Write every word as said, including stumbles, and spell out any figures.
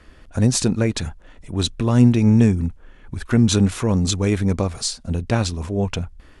An instant later, it was blinding noon, with crimson fronds waving above us and a dazzle of water.